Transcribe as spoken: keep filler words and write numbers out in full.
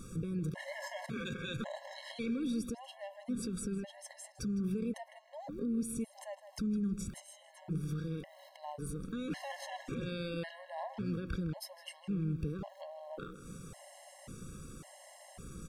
Ben. Et moi, justement, je vais revenir sur ce ton véritable nom ou c'est ton identité vrai euh, mon vrai prénom, mon père.